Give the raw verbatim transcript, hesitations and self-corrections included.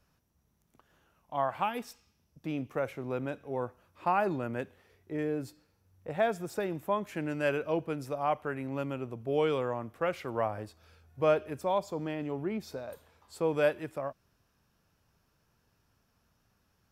Our high steam pressure limit, or high limit, is it has the same function in that it opens the operating limit of the boiler on pressure rise, but it's also manual reset, so that if our